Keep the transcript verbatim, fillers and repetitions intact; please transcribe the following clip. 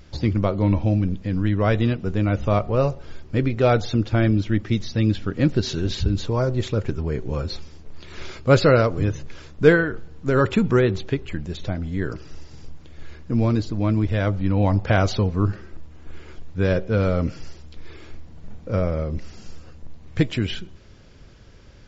I was thinking about going home and, and rewriting it, but then I thought, well, maybe God sometimes repeats things for emphasis, and so I just left it the way it was. But I started out with, there there are two breads pictured this time of year. And one is the one we have, you know, on Passover that um, uh, pictures